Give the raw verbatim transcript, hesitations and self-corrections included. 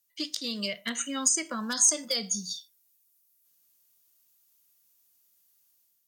Picking, influencé par Marcel Dady.